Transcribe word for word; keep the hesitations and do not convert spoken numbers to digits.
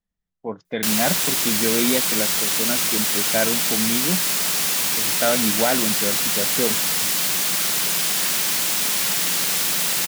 por terminar, porque yo veía que las personas que empezaron conmigo, pues estaban igual o en peor situación.